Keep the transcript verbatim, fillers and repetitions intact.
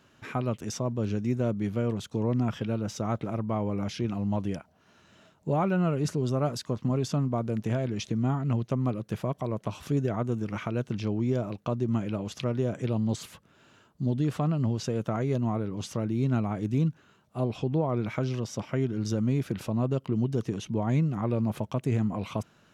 حالة إصابة جديدة بفيروس كورونا خلال الساعات الأربع والعشرين الماضية. وأعلن رئيس الوزراء سكوت موريسون بعد انتهاء الاجتماع أنه تم الاتفاق على تخفيض عدد الرحلات الجوية القادمة إلى أستراليا إلى النصف، مضيفا أنه سيتعين على الأستراليين العائدين الخضوع للحجر الصحي الإلزامي في الفنادق لمدة أسبوعين على نفقتهم الخاصة.